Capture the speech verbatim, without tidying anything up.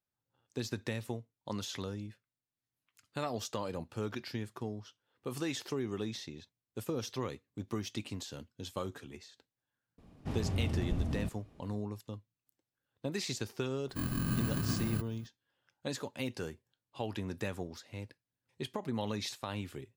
There's the devil on the sleeve. Now that all started on Purgatory, of course, but for these three releases, the first three with Bruce Dickinson as vocalist, there's Eddie and the devil on all of them. Now this is the third in that series, and it's got Eddie holding the devil's head. It's probably my least favourite